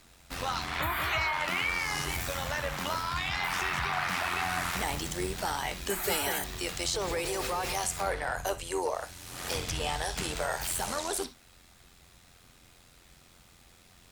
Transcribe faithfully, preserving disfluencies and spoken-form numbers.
ninety-three point five The Fan, the official radio broadcast partner of your Indiana Fever. Summer was a